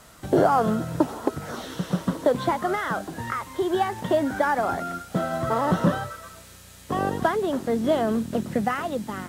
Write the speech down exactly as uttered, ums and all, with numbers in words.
Um, so check them out at P B S kids dot org. Funding for Zoom is provided by